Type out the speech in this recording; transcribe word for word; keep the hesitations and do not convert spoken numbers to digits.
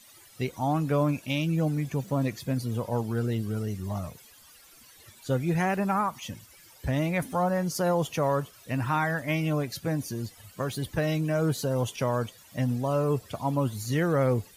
the ongoing annual mutual fund expenses are really, really low. So if you had an option, paying a front-end sales charge and higher annual expenses versus paying no sales charge and low to almost zero